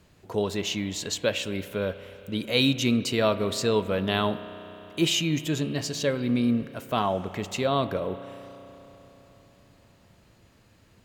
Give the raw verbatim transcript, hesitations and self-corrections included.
cause issues, especially for the aging Thiago Silva. Now, issues doesn't necessarily mean a foul, because Thiago